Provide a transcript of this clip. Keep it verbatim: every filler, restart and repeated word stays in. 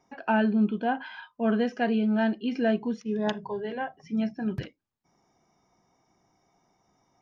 ahalduntuta ordezkariengan isla ikusi beharko dela sinesten dute.